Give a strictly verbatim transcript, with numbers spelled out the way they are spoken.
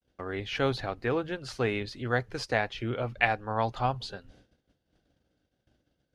gallery shows how diligent slaves erect the statue of Admiral Thompson.